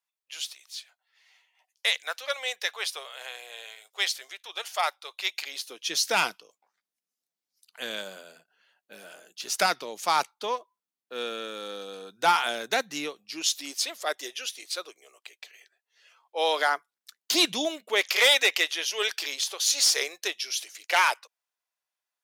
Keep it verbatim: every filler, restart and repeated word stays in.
giustizia. E naturalmente questo, eh, questo in virtù del fatto che Cristo ci è stato, eh, eh, ci è stato fatto eh, da, da Dio giustizia, infatti è giustizia ad ognuno che crede. Ora, chi dunque crede che Gesù è il Cristo si sente giustificato.